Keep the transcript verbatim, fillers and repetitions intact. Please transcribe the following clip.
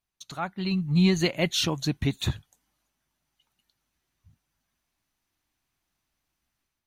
Struggling near the edge of the pit.